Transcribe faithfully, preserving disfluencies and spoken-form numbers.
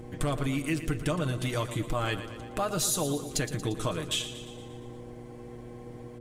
The property is predominantly occupied by the Seoul Technical College.